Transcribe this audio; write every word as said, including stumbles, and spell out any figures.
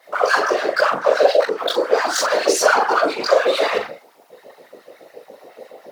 bajo el campo de la cultura fue esa victoria.